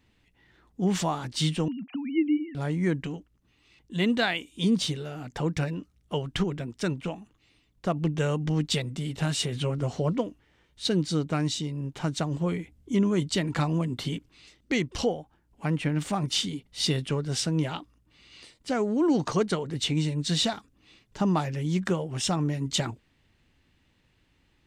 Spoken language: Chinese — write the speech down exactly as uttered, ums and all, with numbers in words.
无法集中注意力来阅读，连带引起了头疼、呕吐等症状。他不得不减低他写作的活动，甚至担心他将会因为健康问题被迫完全放弃写作的生涯。在无路可走的情形之下，他买了一个我上面讲